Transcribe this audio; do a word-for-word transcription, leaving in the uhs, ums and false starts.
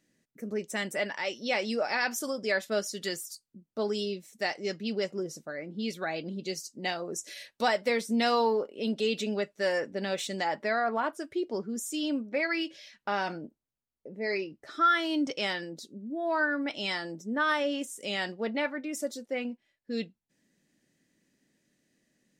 complete sense. And I, yeah, you absolutely are supposed to just believe that you'll be with Lucifer and he's right and he just knows. But there's no engaging with the the notion that there are lots of people who seem very um very kind and warm and nice and would never do such a thing, who